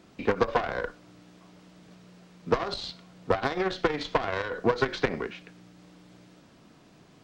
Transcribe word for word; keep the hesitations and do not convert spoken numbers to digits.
of the fire. Thus, the hangar space fire was extinguished.